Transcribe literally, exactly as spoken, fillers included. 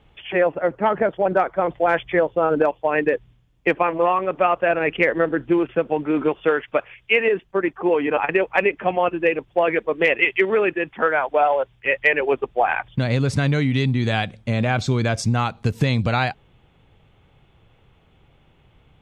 Chael, or Comcast one dot com slash Chael Sonnen, and they'll find it. If I'm wrong about that and I can't remember, do a simple Google search. But it is pretty cool. You know, I didn't, I didn't come on today to plug it, but, man, it, it really did turn out well, and, and it was a blast. No, hey, listen, I know you didn't do that, and absolutely that's not the thing. But I